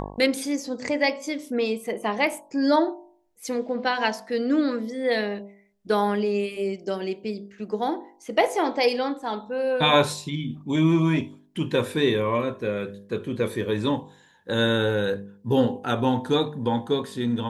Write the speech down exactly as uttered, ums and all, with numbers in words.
même s'ils sont très actifs, mais ça, ça reste lent si on compare à ce que nous, on vit euh, dans les, dans les pays plus grands. Je sais pas si en Thaïlande, c'est un peu... Ah si, oui, oui, oui, tout à fait. Alors là, tu as, tout à fait raison. Euh, bon, à Bangkok, Bangkok, c'est une grande